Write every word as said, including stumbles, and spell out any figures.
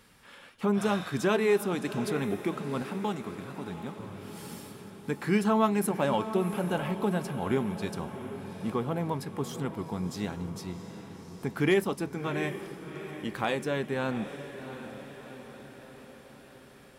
현장 그 자리에서 이제 경찰관이 목격한 건 한 번이거든 하거든요. 근데 그 상황에서 과연 어떤 판단을 할 거냐는 참 어려운 문제죠. 이거 현행범 체포 수준을 볼 건지 아닌지. 그래서 어쨌든 간에 이 가해자에 대한